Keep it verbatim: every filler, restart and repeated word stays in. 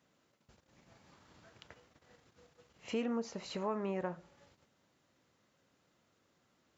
фильмы со всего мира